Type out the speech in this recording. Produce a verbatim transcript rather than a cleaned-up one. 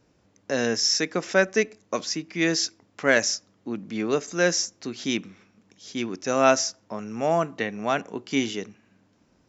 a sycophantic obsequious press would be worthless to him he would tell us on more than one occasion